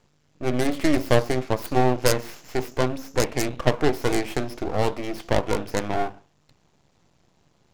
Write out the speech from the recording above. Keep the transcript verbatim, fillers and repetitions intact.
The ministry is sourcing for small V E S systems that can incorporate solutions to all these problems and more.